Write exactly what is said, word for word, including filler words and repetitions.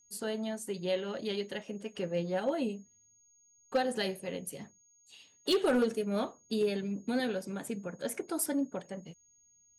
sueños de hielo y hay otra gente que ve yaoi. ¿Cuál es la diferencia? Y por último, y el, uno de los más importantes, es que todos son importantes.